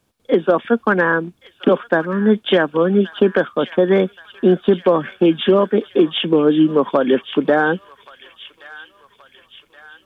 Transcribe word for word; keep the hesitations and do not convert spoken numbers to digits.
اضافه کنم دختران جوانی که به خاطر اینکه با حجاب اجباری مخالف بودن